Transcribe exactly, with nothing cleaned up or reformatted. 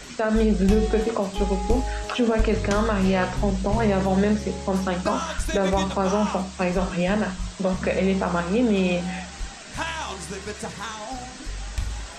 Ça mise de l'autre côté quand tu retournes. Tu vois quelqu'un marié à trente ans et avant même ses trente-cinq ans d'avoir trois enfants. Par exemple, Rihanna. Donc, elle n'est pas mariée, mais